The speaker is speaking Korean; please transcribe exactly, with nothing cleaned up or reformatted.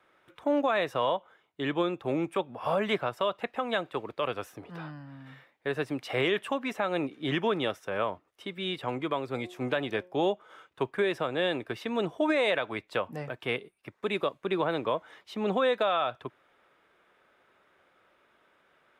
통과해서 일본 동쪽 멀리 가서 태평양 쪽으로 떨어졌습니다. 음. 그래서 지금 제일 초비상은 일본이었어요. 티비 정규 방송이 중단이 됐고 도쿄에서는 그 신문 호회라고 있죠. 네. 이렇게, 이렇게 뿌리고 뿌리고 하는 거 신문 호회가 도...